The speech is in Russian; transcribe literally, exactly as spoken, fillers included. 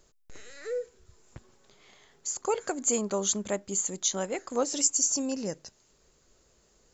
сколько в день должен прописывать человек в возрасте семи лет